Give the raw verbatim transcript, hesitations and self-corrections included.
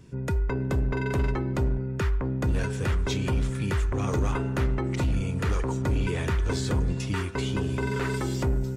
F N G feat Rara, Ting Le Kui and the Song T Team.